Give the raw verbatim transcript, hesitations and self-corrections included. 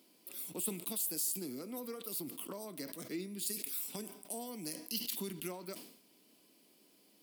og som kaster snøen overalt, og som klager på høy musikk. Han aner ikke hvor bra det